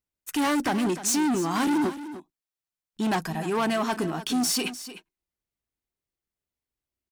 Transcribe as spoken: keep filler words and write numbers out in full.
付き合うためにチームはあるの。今から弱音を吐くのは禁止。